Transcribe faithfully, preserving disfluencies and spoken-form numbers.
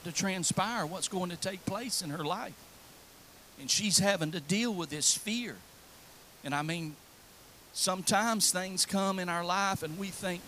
to transpire, what's going to take place in her life. And she's having to deal with this fear. And I mean, sometimes things come in our life and we think,